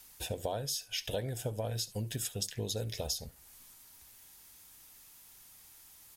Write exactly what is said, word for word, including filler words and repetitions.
Verweis, strenge Verweis und die fristlose Entlassung.